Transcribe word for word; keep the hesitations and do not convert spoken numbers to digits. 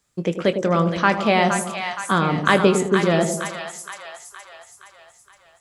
they clicked the wrong podcast. Um, I basically just